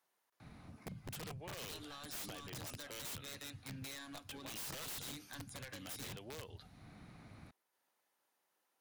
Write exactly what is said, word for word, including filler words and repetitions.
To the world. The largest marches that take place in Indianapolis, Washington, and Philadelphia. It might be the world.